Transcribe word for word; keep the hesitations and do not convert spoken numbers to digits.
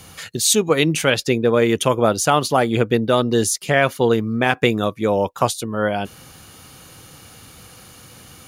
it's super interesting the way you talk about it. It sounds like you have been done this carefully mapping of your customer and